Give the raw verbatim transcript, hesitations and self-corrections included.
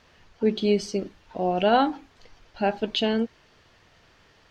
reducing odor, pathogens,